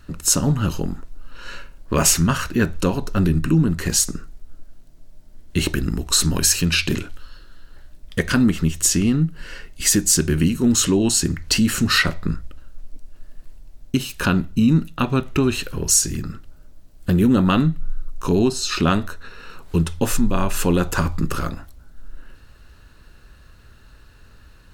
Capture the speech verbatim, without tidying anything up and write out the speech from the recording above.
Zaun herum. Was macht er dort an den Blumenkästen? Ich bin mucksmäuschenstill. Er kann mich nicht sehen, ich sitze bewegungslos im tiefen Schatten. Ich kann ihn aber durchaus sehen. Ein junger Mann, groß, schlank und offenbar voller Tatendrang.